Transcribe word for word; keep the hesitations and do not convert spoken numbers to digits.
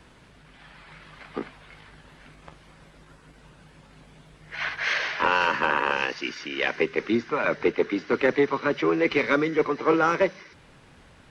Ah, sì, sì, avete visto? Avete visto che avevo ragione, che era meglio controllare?